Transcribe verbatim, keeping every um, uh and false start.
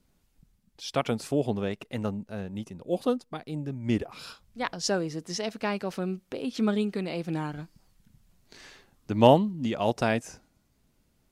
Startend volgende week en dan uh, niet in de ochtend, maar in de middag. Ja, zo is het. Dus even kijken of we een beetje Marien kunnen evenaren. De man die altijd